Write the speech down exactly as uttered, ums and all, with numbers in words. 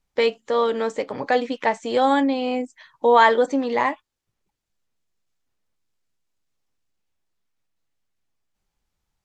respecto, no sé, como calificaciones o algo similar.